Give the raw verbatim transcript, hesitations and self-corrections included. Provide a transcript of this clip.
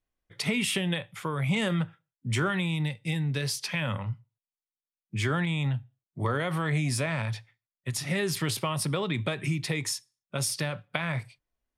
expectation for him journeying in this town, journeying wherever he's at. It's his responsibility, but he takes a step back